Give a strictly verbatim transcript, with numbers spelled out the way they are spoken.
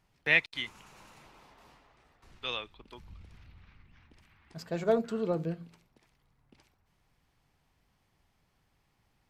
Tem aqui. Olha lá, o cotoco. Os caras jogaram tudo lá, B.